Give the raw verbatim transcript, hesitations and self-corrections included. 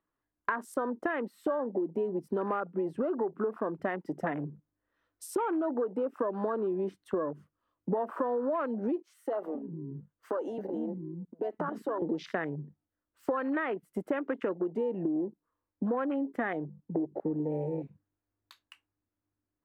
as sometimes sun go dey with normal breeze wey go blow from time to time. Sun no go dey from morning reach twelve, but from one reach seven for evening, better sun go shine. For night, the temperature go dey low, morning time go coole.